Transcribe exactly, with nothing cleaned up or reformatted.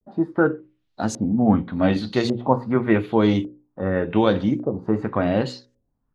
Artista, assim, muito, mas o que a gente conseguiu ver foi é, Dua Lipa, não sei se você conhece.